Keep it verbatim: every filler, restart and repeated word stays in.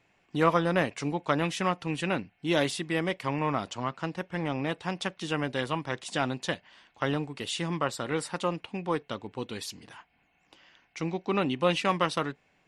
이와 관련해 중국 관영신화통신은 이 아이씨비엠의 경로나 정확한 태평양 내 탄착 지점에 대해선 밝히지 않은 채 관련국의 시험 발사를 사전 통보했다고 보도했습니다. 중국군은 이번 시험 발사를